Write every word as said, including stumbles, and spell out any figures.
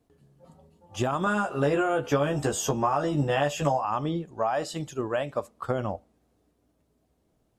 Jama later joined the Somali National Army, rising to the rank of colonel.